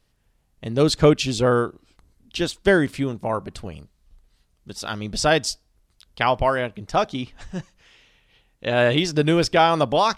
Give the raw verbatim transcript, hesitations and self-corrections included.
And those coaches are just very few and far between. But, I mean, besides Calipari out of Kentucky, uh, he's the newest guy on the block